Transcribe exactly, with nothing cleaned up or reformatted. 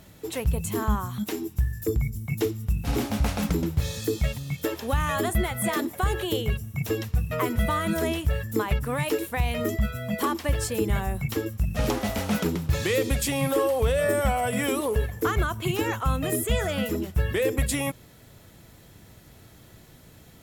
Electric guitar. Wow, doesn't that sound funky? And finally, my great friend, Papa Chino. Baby Chino, where are you? I'm up here on the ceiling. Baby Chino.